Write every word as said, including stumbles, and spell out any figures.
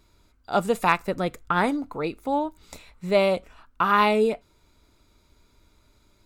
of the fact that like, I'm grateful that I